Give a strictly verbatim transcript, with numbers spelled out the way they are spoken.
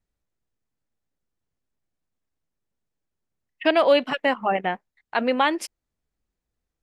শোনো, ওইভাবে হয় না। আমি মানছি।